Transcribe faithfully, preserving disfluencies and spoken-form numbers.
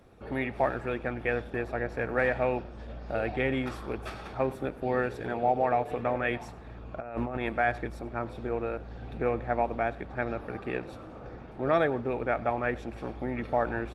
Community partners really come together for this. Like I said, Ray of Hope, uh, Getty's with hosting it for us, and then Walmart also donates uh, money in baskets sometimes to be able to, to be able to have all the baskets, have enough for the kids. We're not able to do it without donations from community partners.